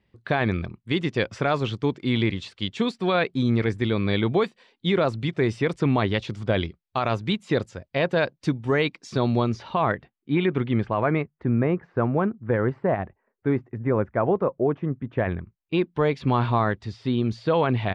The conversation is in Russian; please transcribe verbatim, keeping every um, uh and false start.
каменным. Видите, сразу же тут и лирические чувства, и неразделенная любовь, и разбитое сердце маячит вдали. А разбить сердце — это to break someone's heart, или, другими словами, to make someone very sad, то есть сделать кого-то очень печальным. It breaks my heart to see him so unhappy.